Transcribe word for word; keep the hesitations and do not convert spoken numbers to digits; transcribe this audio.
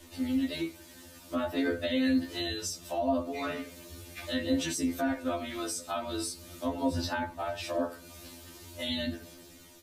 community. My favorite band is Fall Out Boy. An interesting fact about me was I was almost attacked by a shark, and